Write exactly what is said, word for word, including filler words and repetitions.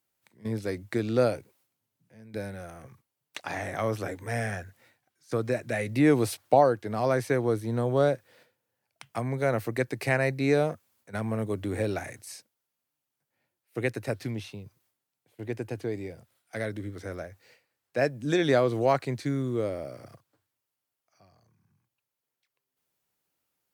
And he's like, good luck. And then um, I, I was like, man. So that the idea was sparked. And all I said was, you know what? I'm going to forget the can idea, and I'm going to go do headlights. Forget the tattoo machine. Forget the tattoo idea. I got to do people's headlights. That literally, I was walking to... Uh,